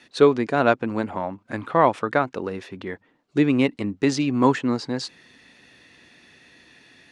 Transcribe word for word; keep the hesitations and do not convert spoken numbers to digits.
So they got up and went home, and Carl forgot the lay figure, leaving it in busy motionlessness.